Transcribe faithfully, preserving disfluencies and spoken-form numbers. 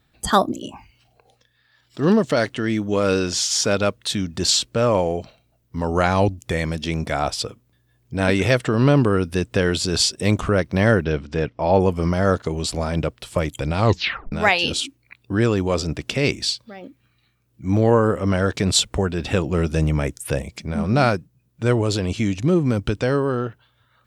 Tell me. The Rumor Factory was set up to dispel morale-damaging gossip. Now, you have to remember that there's this incorrect narrative that all of America was lined up to fight the Nazis. That right. just really wasn't the case. Right. More Americans supported Hitler than you might think. Now, mm-hmm. not there wasn't a huge movement, but there were